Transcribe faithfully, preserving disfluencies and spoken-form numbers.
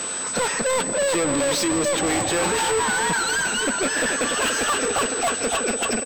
Jim, did you see this tweet, Jim?